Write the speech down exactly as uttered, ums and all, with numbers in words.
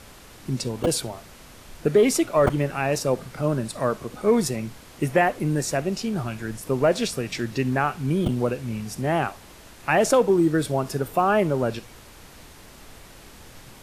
until this one. The basic argument I S L proponents are proposing is that in the seventeen hundreds, the legislature did not mean what it means now. I S L believers want to define the legislature